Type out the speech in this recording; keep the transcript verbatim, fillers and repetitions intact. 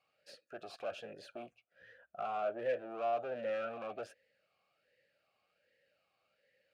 for discussion this week. Uh, we have Robin now, and I guess